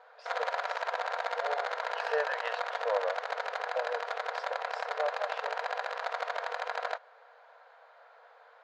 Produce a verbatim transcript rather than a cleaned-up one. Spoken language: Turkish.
iki senedir geçmiş sonra. Evet, pisti zaten şey.